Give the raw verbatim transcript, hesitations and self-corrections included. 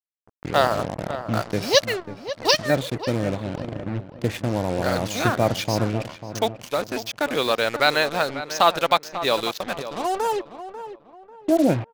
Ha, Muhteşem. Gerçekten öyle. Muhteşem arabalar ya. Süper Charger. Çok güzel ses çıkarıyorlar yani. Ben hani sadire baksın diye alıyorsam en azından onu al. Yani.